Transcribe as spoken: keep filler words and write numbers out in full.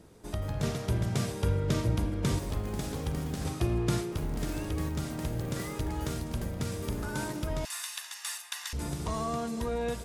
Onward,